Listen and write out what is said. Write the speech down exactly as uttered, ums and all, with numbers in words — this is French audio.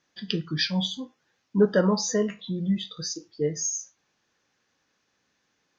écrit quelques chansons, notamment celles qui illustrent ses pièces.